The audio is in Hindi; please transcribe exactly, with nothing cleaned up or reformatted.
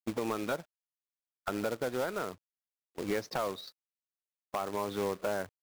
तुम अंदर अंदर का जो है ना गेस्ट हाउस फार्म हाउस जो होता है